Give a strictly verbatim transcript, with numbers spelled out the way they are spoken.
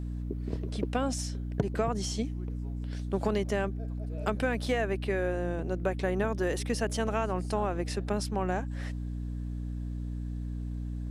qui pince les cordes ici. Donc on était un, un peu inquiet avec euh, notre backliner de est-ce que ça tiendra dans le temps avec ce pincement là.